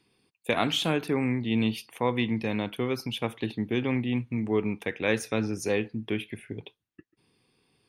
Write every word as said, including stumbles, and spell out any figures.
Veranstaltungen, die nicht vorwiegend der naturwissenschaftlichen Bildung dienten, wurden vergleichsweise selten durchgeführt.